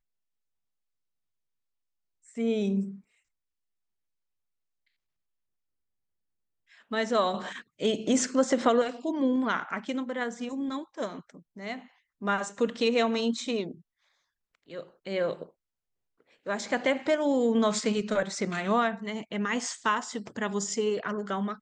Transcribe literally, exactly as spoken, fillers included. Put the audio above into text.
Sim. Mas, ó, i- isso que você falou é comum lá. Aqui no Brasil, não tanto, né? Mas porque realmente eu, eu, eu acho que até pelo nosso território ser maior, né? É mais fácil para você alugar uma